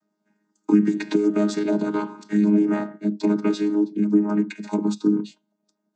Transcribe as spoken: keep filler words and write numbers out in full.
Kui pikk tööpäev selja taga, ei ole ime, et oled väsinud ja võimalik, et halvas tujus.